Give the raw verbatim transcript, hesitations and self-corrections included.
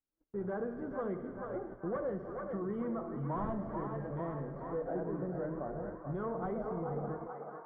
That is just like, what a stream monster this man is. Wait, ice is in Grand Final? No ice season.